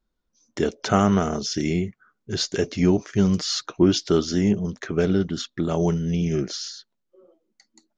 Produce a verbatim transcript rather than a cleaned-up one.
Der Tana-See ist Äthiopiens größter See und Quelle des Blauen Nils.